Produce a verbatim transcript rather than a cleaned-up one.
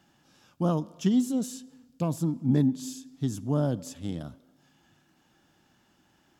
Well, Jesus doesn't mince his words here.